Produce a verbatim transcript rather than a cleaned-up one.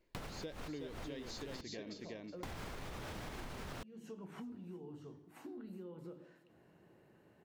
Set blue at J six again, again. Io sono furioso, furioso.